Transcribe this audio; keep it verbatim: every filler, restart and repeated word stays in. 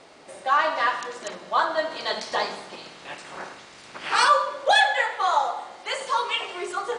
Sky Masterson won them in a dice game. That's correct. How wonderful! This told me the results of